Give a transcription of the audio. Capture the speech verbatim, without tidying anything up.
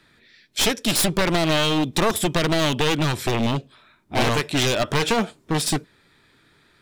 všetkých Supermanov, troch Supermanov do jedného filmu. A je taký, že a prečo? Proste